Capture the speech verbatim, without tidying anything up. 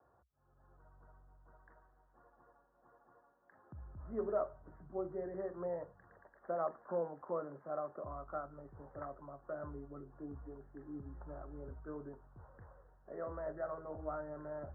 Yeah, what up? It's your boy Jay the Hitman. Shout out to Chrome Recording. Shout out to Archive Nation. Shout out to my family. What it do, Jim C, Easy Snap. We in the building. Hey, yo, man, if y'all don't know who I am, man,